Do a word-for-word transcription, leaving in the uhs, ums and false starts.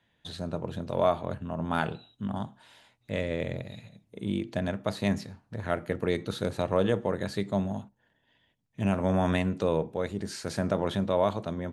sesenta por ciento abajo, es normal, ¿no? Eh, y tener paciencia, dejar que el proyecto se desarrolle, porque así como en algún momento puedes ir sesenta por ciento abajo, también